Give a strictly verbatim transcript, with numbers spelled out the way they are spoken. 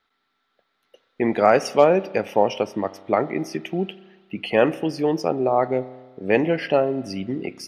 Im Greifswald erforscht das Max-Planck-Institut die Kernfusionsanlage Wendelstein sieben X.